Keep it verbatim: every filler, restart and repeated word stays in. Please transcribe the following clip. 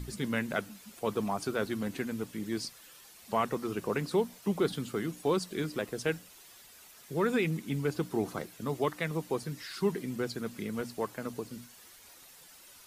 obviously meant at, for the masses, as you mentioned in the previous part of this recording. So two questions for you. First is, like I said, what is the in investor profile? You know, what kind of a person should invest in a P M S? What kind of person